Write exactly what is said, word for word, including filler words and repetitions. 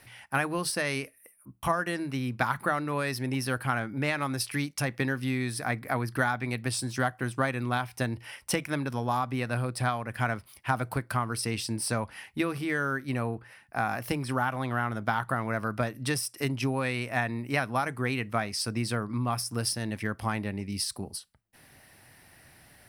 And I will say, pardon the background noise. I mean, these are kind of man on the street type interviews. I, I was grabbing admissions directors right and left and taking them to the lobby of the hotel to kind of have a quick conversation. So you'll hear, you know, uh, things rattling around in the background, whatever, but just enjoy. And yeah, a lot of great advice. So these are must listen if you're applying to any of these schools.